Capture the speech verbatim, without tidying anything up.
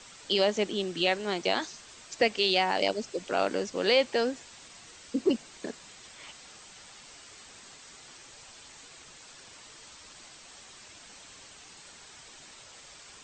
iba a ser invierno allá, hasta que ya habíamos comprado los boletos.